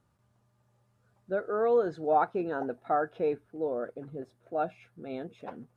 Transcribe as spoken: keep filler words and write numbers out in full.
The Earl is walking on the parquet floor in his plush mansion.